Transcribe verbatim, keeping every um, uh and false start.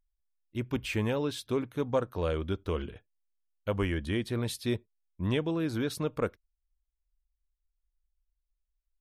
и подчинялась только Барклаю де Толли. Об ее деятельности не было известно практически.